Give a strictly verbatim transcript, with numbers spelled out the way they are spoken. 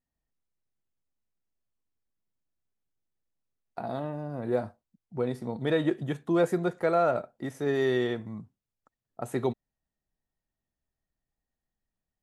Ah, ya. Buenísimo. Mira, yo, yo estuve haciendo escalada. Hice mm, hace como